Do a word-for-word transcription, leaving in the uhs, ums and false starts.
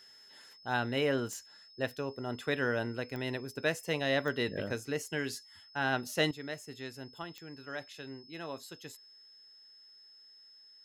uh, mails left open on Twitter. And like, I mean, it was the best thing I ever did yeah. because listeners um, send you messages and point you in the direction, you know, of such a